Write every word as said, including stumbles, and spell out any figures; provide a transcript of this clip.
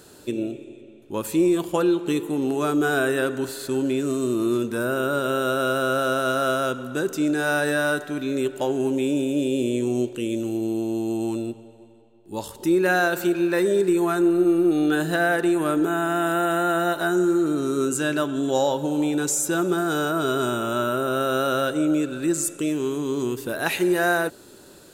وفي خلقكم وما يبث من دابة آيات لقوم يوقنون واختلاف الليل والنهار وما أنزل الله من السماء من رزق فأحيا